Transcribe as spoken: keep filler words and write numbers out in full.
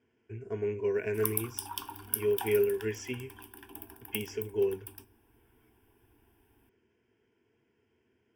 among our enemies, you will receive a piece of gold.